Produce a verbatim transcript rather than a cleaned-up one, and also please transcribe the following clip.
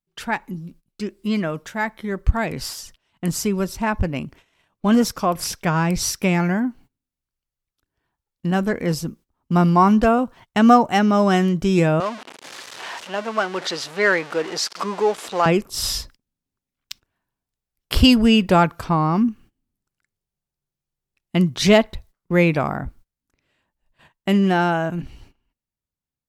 track, you know, track your price and see what's happening. One is called Skyscanner. Another is Momondo, M O M O N D O. Another one, which is very good, is Google Flights, Kiwi dot com, and Jet Radar. And uh,